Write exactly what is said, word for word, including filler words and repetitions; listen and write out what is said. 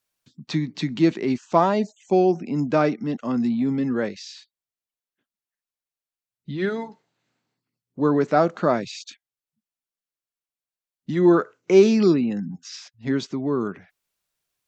to, to give a fivefold indictment on the human race. You were without Christ. You were aliens. Here's the word.